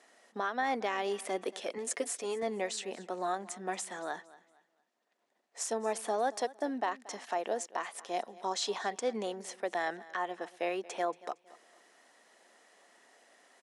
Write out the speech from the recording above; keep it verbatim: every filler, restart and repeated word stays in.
Mama and Daddy said the kittens could stay in the nursery and belong to Marcella. So Marcella took them back to Fido's basket while she hunted names for them out of a fairy tale book.